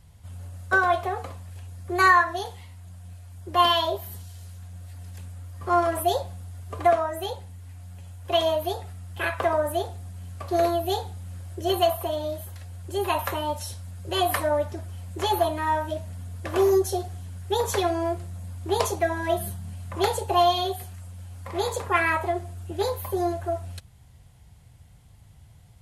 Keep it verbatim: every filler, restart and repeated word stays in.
oito, nove, dez, onze, doze, treze, quatorze, quinze, dezesseis, dezessete, dezoito, dezenove, vinte, vinte e um, vinte e dois, vinte e três, vinte e quatro, vinte e cinco,